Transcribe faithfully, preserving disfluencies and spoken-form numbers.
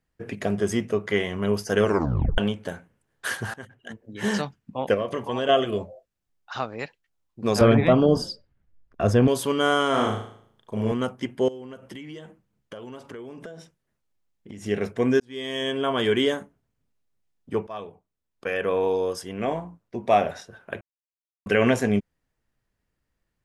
picantecito que me gustaría ahorrar, Anita. Y eso, Te oh, voy a proponer algo. a ver, Nos a ver, dime. aventamos, hacemos una, como una tipo, una trivia. Te hago unas preguntas y si respondes bien la mayoría, yo pago. Pero si no, tú pagas. Aquí encontré unas en